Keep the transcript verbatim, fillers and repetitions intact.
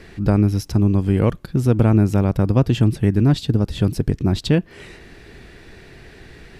Dane ze stanu Nowy Jork zebrane za lata dwa tysiące jedenaście do dwa tysiące piętnaście.